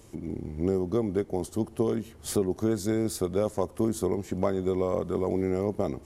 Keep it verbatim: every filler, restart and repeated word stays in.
ne rugăm de constructori să lucreze, să dea facturi, să luăm și banii de la, de la Uniunea Europeană.